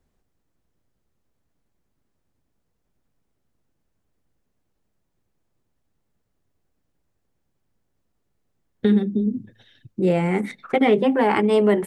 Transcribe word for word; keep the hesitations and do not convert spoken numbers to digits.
Dạ, cái này chắc là anh em mình